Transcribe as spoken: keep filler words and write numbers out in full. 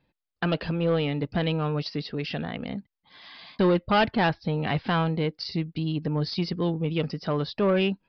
I'm a chameleon depending on which situation I'm in. So with podcasting, I found it to be the most suitable medium to tell a story.